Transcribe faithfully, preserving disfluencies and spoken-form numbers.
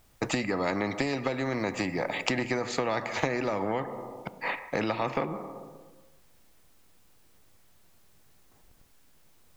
نتيجة بقى، ننتقل بقى اليوم النتيجة. احكي لي كده بسرعة كده ايه الأخبار؟ ايه اللي حصل؟